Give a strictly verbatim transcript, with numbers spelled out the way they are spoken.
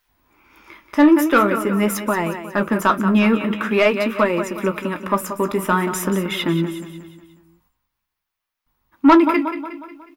Telling stories in this way opens up new and creative ways of looking at possible design solutions. Monica